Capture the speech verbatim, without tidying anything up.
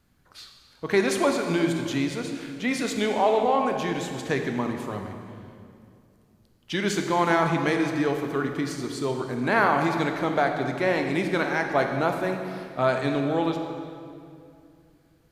Okay, this wasn't news to Jesus. Jesus knew all along that Judas was taking money from him. Judas had gone out, he made his deal for thirty pieces of silver, and now he's going to come back to the gang, and he's going to act like nothing uh, in the world is